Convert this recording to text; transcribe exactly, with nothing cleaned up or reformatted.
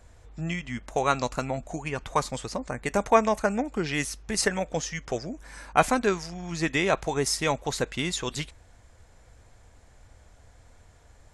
du programme d'entraînement Courir trois cent soixante, hein, qui est un programme d'entraînement que j'ai spécialement conçu pour vous, afin de vous aider à progresser en course à pied sur dix kilomètres.